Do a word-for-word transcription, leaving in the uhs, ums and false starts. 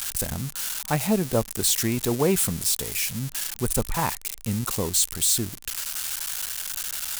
Then I headed up the street away from the station, with the pack in close pursuit.